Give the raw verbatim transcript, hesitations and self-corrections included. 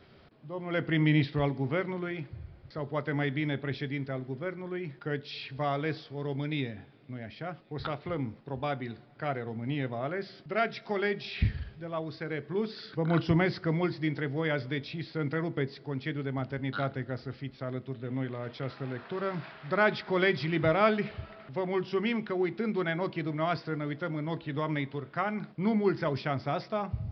Domnule prim-ministru al Guvernului, sau poate mai bine președinte al Guvernului, căci v-a ales o Românie, nu-i așa? O să aflăm probabil care Românie v-a ales. Dragi colegi de la U S R Plus, vă mulțumesc că mulți dintre voi ați decis să întrerupeți concediul de maternitate ca să fiți alături de noi la această lectură. Dragi colegi liberali, vă mulțumim că uitându-ne în ochii dumneavoastră ne uităm în ochii doamnei Turcan. Nu mulți au șansa asta.